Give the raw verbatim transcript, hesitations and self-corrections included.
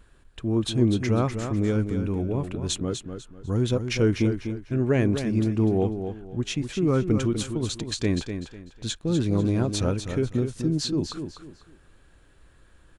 towards whom the draught from the open door wafted the smoke, rose up choking, and ran to the inner door, which he threw open to its fullest extent, disclosing on the outside a curtain of thin silk.